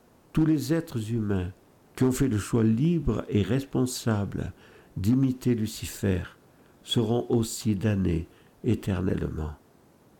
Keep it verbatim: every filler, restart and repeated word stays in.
Tous les êtres humains qui ont fait le choix libre et responsable d'imiter Lucifer seront aussi damnés éternellement.